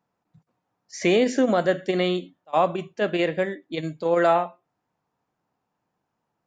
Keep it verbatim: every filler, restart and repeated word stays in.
சேசு மதத்தினைத் தாபித்த பேர்கள் என் தோழா